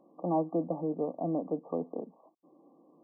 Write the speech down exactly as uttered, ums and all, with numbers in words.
recognize good behavior, and make good choices.